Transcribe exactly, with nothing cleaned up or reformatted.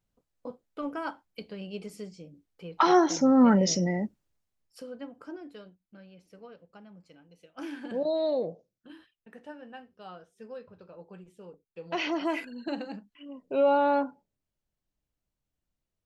夫が、えっと、イギリス人って言ってああ、たそうなんですので、ね。そう、でも彼女の家すごいお金持ちなんですよ。おお。なんか多分なんかすごいことが起こりそうって思ってます。うわー。